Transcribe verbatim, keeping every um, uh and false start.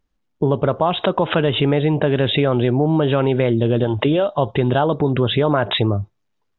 La proposta que ofereixi més integracions i amb un major nivell de garantia obtindrà la puntuació màxima.